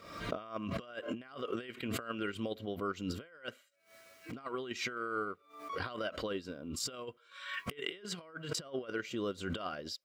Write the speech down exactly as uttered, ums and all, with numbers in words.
Um, but now that they've confirmed there's multiple versions of Aerith, not really sure how that plays in. So it is hard to tell whether she lives or dies.